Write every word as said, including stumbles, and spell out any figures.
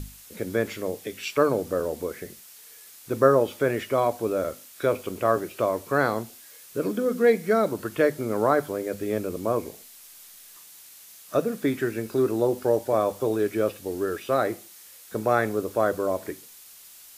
conventional external barrel bushing. The barrel's finished off with a custom target style crown that'll do a great job of protecting the rifling at the end of the muzzle. Other features include a low-profile, fully adjustable rear sight, combined with a fiber optic